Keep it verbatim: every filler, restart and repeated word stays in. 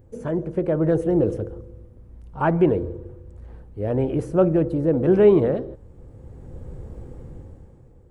Scientific evidence नहीं मिल सका, आज भी नहीं। यानी इस वक्त जो चीज़ें मिल रही हैं